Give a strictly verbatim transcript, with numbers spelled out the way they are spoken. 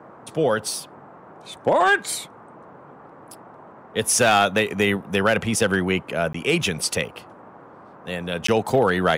Sports. Sports. It's uh, they they they write a piece every week. Uh, the Agent's Take, and uh, Joel Corey writes.